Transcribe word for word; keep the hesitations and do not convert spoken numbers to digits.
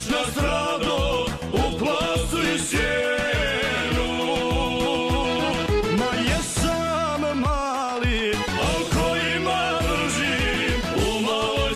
Nastradao u plastu i sjenu. Ma jesam mali, al ko ima držim u maloj